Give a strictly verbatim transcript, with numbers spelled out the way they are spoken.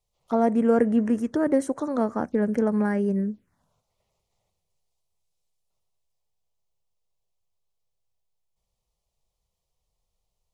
Kalau di luar Ghibli gitu ada suka nggak Kak film-film lain?